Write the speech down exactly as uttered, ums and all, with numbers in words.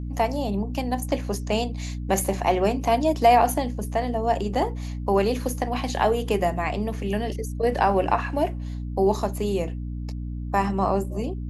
تانية، يعني ممكن نفس الفستان بس في الوان تانية تلاقي اصلا الفستان اللي هو ايه ده، هو ليه الفستان وحش قوي كده مع انه في اللون الاسود او الاحمر هو خطير. فاهمة قصدي؟